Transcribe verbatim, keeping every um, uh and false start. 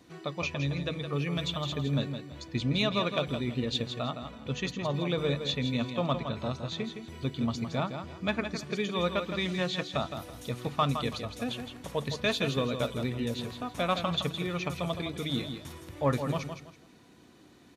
οκτακόσια ενενήντα μικροσύμενς ανά σεντιμέτρο. Στις μία δώδεκα του δύο χιλιάδες επτά το σύστημα δούλευε σε ημιαυτόματη κατάσταση, δοκιμαστικά, μέχρι τις τρεις δώδεκα του δύο χιλιάδες επτά και αφού φάνηκε ευσταθές, από τις τέσσερις δώδεκα του δύο χιλιάδες επτά περάσαμε σε πλήρως αυτόματη λειτουργία. Ο ρυθμός